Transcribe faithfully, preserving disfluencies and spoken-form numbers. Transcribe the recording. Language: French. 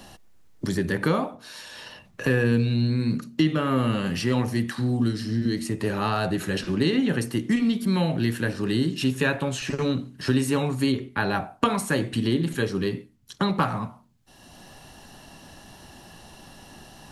Vous êtes d'accord? Euh, et ben, j'ai enlevé tout le jus, et cetera, des flageolets. Il restait uniquement les flageolets. J'ai fait attention, je les ai enlevés à la pince à épiler, les flageolets, un par un.